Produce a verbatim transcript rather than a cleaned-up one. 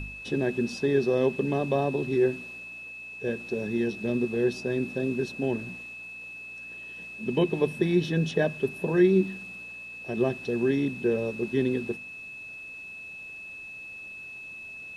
And I can see as I open my Bible here that uh, he has done the very same thing this morning. The book of Ephesians chapter three, I'd like to read uh, beginning at the